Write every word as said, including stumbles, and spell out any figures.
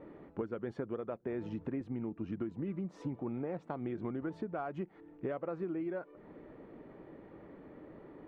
Pois a vencedora da tese de três minutos de dois mil e vinte e cinco nesta mesma universidade é a brasileira